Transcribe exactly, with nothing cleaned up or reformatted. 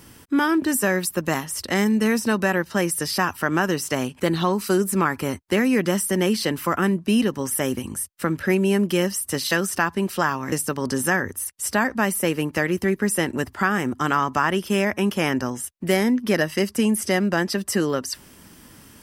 Mom deserves the best, and there's no better place to shop for Mother's Day than Whole Foods Market. They're your destination for unbeatable savings. From premium gifts to show-stopping flowers, irresistible desserts. Start by saving thirty-three percent with Prime on all body care and candles. Then get a fifteen-stem bunch of tulips